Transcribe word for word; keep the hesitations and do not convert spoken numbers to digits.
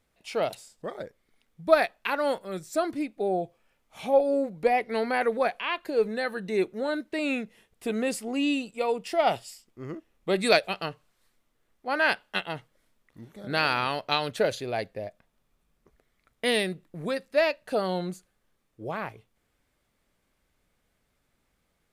trust. Right. But I don't, uh, some people hold back no matter what. I could have never did one thing to mislead your trust. Mm-hmm. But you like, uh-uh. Why not? Uh-uh. Okay. Nah, I don't, I don't trust you like that. And with that comes, why?